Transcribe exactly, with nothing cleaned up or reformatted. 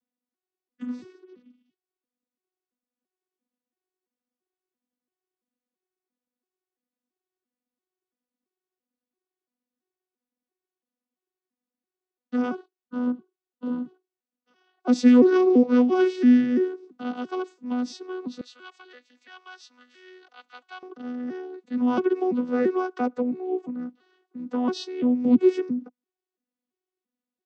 Assim eu não magia. Aquela fumaça, não sei se eu já falei que é a máxima de acatar um. Quem não abre mundo velho não acata um novo, né? Então assim eu mudo de